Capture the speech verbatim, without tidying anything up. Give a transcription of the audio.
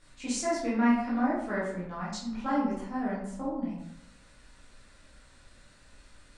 She says we may come over every night and play with her and Thorny.